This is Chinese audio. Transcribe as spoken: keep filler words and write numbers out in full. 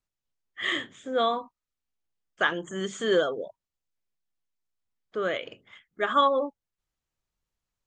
是哦，长知识了我。对，然后